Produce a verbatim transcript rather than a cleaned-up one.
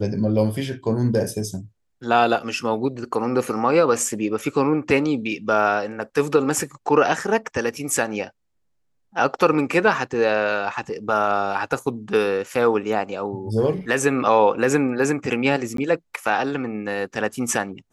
ما لو مفيش القانون ده اساسا. لا لا، مش موجود القانون ده في المية، بس بيبقى في قانون تاني، بيبقى انك تفضل ماسك الكرة اخرك ثلاثين ثانية. اكتر من كده هت... هتبقى هتاخد فاول يعني، او انذار. لازم اه لازم لازم ترميها لزميلك في اقل من ثلاثين ثانية.